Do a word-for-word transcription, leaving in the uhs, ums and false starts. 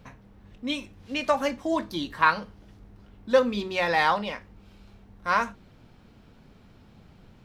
นี่นี่ต้องให้พูดกี่ครั้งเรื่องมีเมียแล้วเนี่ยฮะ